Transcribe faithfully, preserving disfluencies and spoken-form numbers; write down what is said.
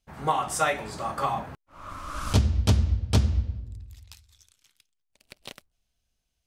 mod cycles dot com.